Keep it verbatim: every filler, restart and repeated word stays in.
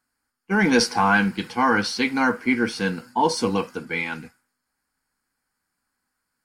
During this time, guitarist Signar Petersen also left the band.